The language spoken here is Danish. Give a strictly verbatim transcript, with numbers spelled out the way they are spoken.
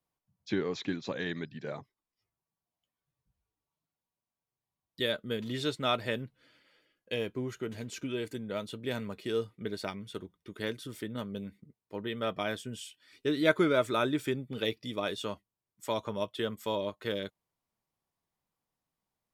til at skille sig af med de der. Ja, men lige så snart han, øh, bueskytten, han skyder efter din ørn, så bliver han markeret med det samme, så du, du kan altid finde ham, men problemet er bare, jeg synes, jeg, jeg kunne i hvert fald aldrig finde den rigtige vej så, for at komme op til ham, for at kan